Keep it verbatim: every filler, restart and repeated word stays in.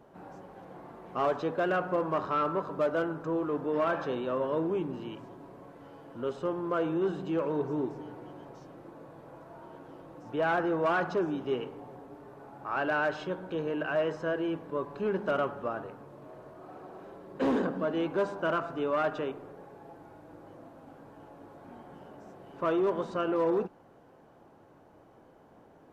او چې کله په مخامخ بدن ټول وبواچي او غوینځي نو ثم یزجعه بیا دی واچوي دي على شقه الايسر په کړ طرف باندې په دې ګس طرف دی واچي فيغسل